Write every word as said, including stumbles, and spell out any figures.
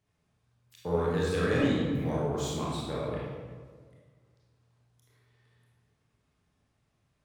Or is there any moral responsibility?